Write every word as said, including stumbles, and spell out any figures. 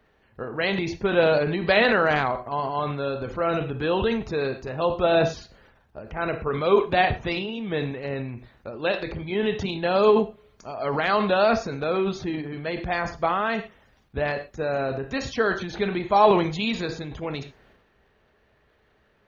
Randy's put a, a new banner out on the, the front of the building to, to help us uh, kind of promote that theme and, and uh, let the community know uh, around us and those who, who may pass by that uh, that this church is going to be following Jesus in twenty